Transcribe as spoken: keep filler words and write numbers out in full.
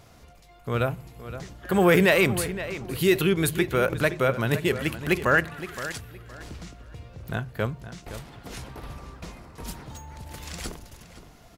Guck mal da. Guck mal, wo er hin aimt. Hier drüben ist Blackbird, Blackbird, meine hier, Blick, Blackbird. Na, komm.